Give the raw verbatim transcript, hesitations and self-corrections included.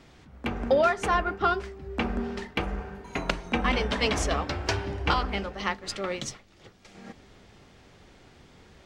Or Cyberpunk? I didn't think so. I'll handle the hacker stories.